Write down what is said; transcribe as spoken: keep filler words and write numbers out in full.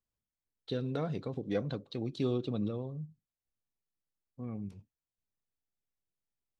Trên đó thì có phục vụ ẩm thực cho buổi trưa cho mình luôn, đúng không?